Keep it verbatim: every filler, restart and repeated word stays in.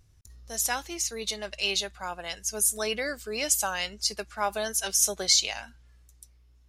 The southeast region of Asia Providence was later reassigned to the province of Cilicia.